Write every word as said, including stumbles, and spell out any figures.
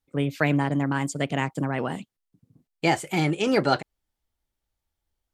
frame that in their mind so they can act in the right way. Yes. And in your book,